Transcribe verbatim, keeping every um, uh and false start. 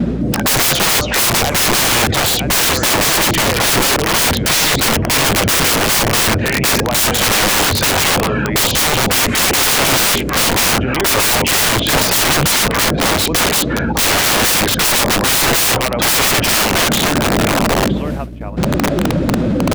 Learn how the challenge